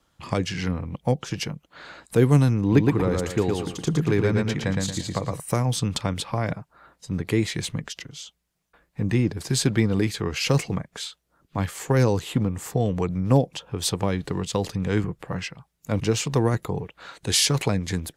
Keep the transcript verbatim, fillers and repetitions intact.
hydrogen and oxygen, they run in liquidized fuels which typically have energy densities about a thousand times higher than the gaseous mixtures. Indeed, if this had been a litre of shuttle mix, my frail human form would not have survived the resulting overpressure. And just for the record, the shuttle engines